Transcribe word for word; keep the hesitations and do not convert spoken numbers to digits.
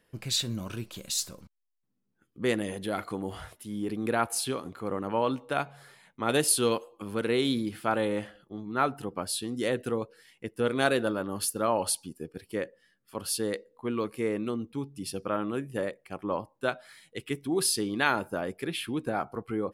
anche se non richiesto. Bene Giacomo, ti ringrazio ancora una volta, ma adesso vorrei fare un altro passo indietro e tornare dalla nostra ospite, perché forse quello che non tutti sapranno di te, Carlotta, è che tu sei nata e cresciuta proprio